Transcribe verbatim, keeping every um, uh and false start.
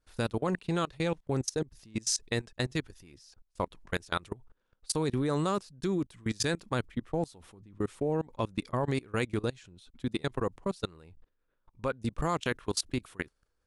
that one cannot help one's sympathies and antipathies, thought Prince Andrew, so it will not do to resent my proposal for the reform of the army regulations to the Emperor personally, but the project will speak for it.